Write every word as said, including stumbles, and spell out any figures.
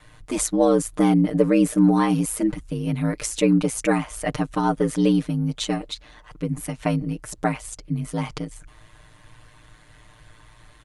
This was, then, the reason why his sympathy in her extreme distress at her father's leaving the church had been so faintly expressed in his letters.